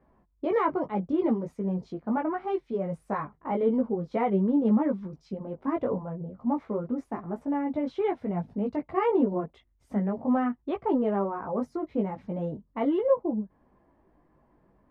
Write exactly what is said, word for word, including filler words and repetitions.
Yana bin addinin Musulunci kamar mahaifiyarsa. Ali Nuhu jarumi ne, marubuci, mai bada umarni kuma furodusa a masana'antar shirya fina-finai ta Kannywood, sannan kuma yakan yi rawa a wasu fina-finai. Ali Nuhu